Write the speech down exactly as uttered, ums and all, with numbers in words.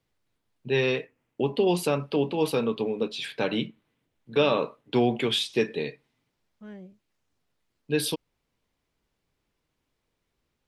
で、お父さんとお父さんの友達ふたりが同居してて、はい。で、そ